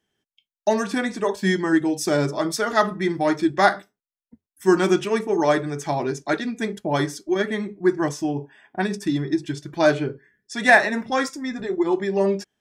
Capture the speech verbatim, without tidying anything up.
On returning to Doctor Who, Murray Gold says, I'm so happy to be invited back for another joyful ride in the TARDIS. I didn't think twice. Working with Russell and his team is just a pleasure. So yeah, it implies to me that it will be long